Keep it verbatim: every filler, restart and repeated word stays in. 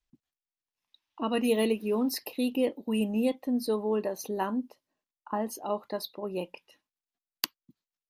Aber die Religionskriege ruinierten sowohl das Land als auch das Projekt.